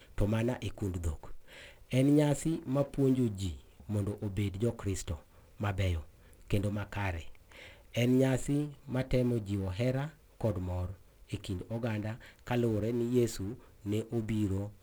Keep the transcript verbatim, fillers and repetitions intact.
to mana e kund dhok. En nyasi mapuonjo ji mondo obed jokristo mabeyo kendo makare. En nyasi matemo jiwo hera kod mor e kind oganda kaluwore ni Yesu ne obiro